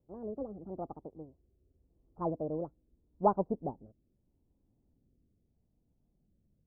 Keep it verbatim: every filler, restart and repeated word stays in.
หน้านี้ก็ยังเห็นทำตัวปกติดีใครจะไปรู้ล่ะว่าเขาคิดแบบไหน